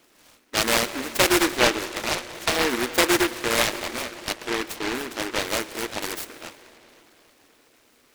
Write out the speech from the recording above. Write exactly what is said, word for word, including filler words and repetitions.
만약 일자리를 구하고 있거나 상호 일자리를 구해야 한다면 앞으로 좋은 결과가 있길 바라겠습니다.